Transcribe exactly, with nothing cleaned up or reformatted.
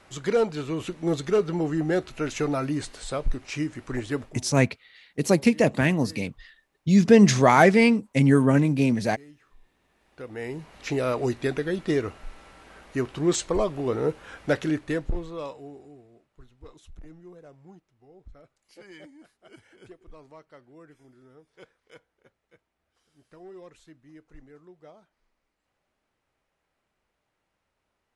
Os grandes, os, os grandes movimentos tradicionalistas, sabe, que eu tive, por exemplo. It's like, it's like take that Bengals game. You've been driving and your running game is actually... Também tinha oitenta gaiteiros. Eu trouxe para Lagoa, né? Naquele tempo os, o, o, os prêmios eram muito bons, sabe? Sim. Tempo das vacas gordas, como dizem. Então eu recebia primeiro lugar.